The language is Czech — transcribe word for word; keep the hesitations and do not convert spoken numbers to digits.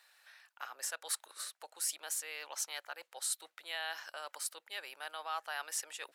A my se pokusíme si vlastně tady postupně, postupně vyjmenovat a já myslím, že